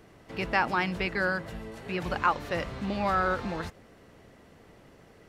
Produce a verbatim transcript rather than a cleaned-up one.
Get that line bigger, be able to outfit more, more